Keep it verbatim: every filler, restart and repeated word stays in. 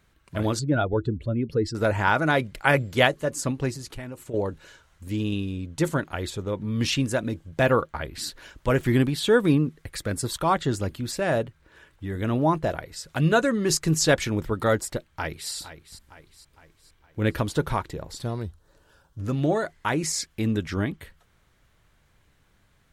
And right. once again, I've worked in plenty of places that have, and I, I get that some places can't afford the different ice or the machines that make better ice. But if you're going to be serving expensive scotches, like you said, you're going to want that ice. Another misconception with regards to ice, ice, ice, ice, ice. when it comes to cocktails. Tell me. The more ice in the drink,